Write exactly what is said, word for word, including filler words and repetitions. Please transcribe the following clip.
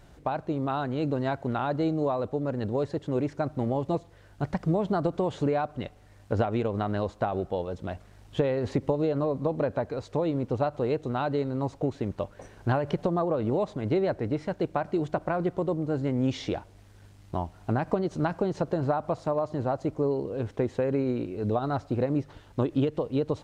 V partii má niekto nejakú nádejnú, ale pomerne dvojsečnú, riskantnú možnosť, no tak možno do toho šliapne za vyrovnaného stavu, povedzme. Že si povie, no dobre, tak stojí mi to za to, je to nádejné, no skúsim to. No ale keď to má urobiť v ôsmej, deviatej, desiatej partii, už tá pravdepodobnosť je nižšia. No a nakoniec, nakoniec sa ten zápas sa vlastne zaciklil v tej sérii dvanástich remíz. No je to, je to